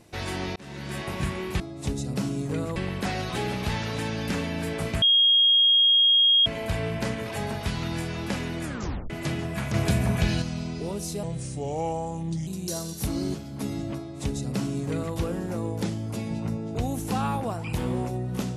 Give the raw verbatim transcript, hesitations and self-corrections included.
就像你的我像风一样自由，就像你的温柔无法挽留。